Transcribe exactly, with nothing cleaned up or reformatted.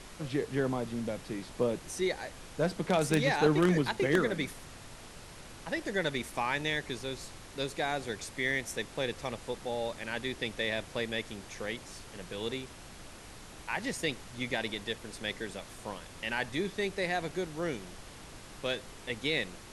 Je- Jeremiah Jean-Baptiste, but see, I, that's because see, they just, yeah, their room was I think barren. They're gonna be, I think they're going to be fine there because those those guys are experienced. They've played a ton of football, and I do think they have playmaking traits and ability. I just think you got to get difference makers up front, and I do think they have a good room. But again,